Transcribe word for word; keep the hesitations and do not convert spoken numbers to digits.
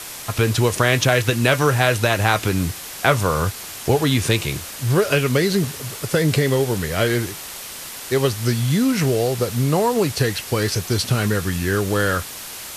happen to a franchise that never has that happen ever. What were you thinking? An amazing thing came over me. I, it was the usual that normally takes place at this time every year, where